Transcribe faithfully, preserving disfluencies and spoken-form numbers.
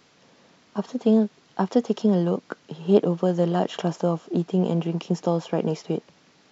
after taking after taking A look Head over the large cluster of eating and drinking stalls right next to IT